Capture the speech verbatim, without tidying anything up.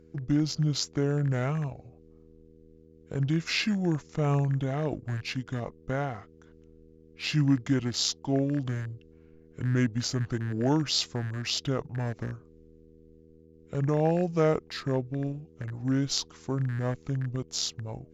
business there now. And if she were found out when she got back, she would get a scolding and maybe something worse from her stepmother. And all that trouble and risk for nothing but smoke.